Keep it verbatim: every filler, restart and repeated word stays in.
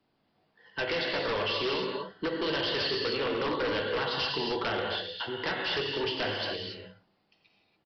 Aquesta relació no podrà ser superior al nombre de places convocades, en cap circumstància.